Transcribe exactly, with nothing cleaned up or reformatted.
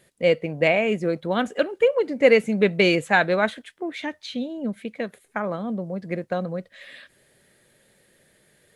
eh, tem dez e oito anos, eu não tenho muito interesse em bebê, sabe, eu acho, tipo, chatinho, fica falando muito, gritando muito.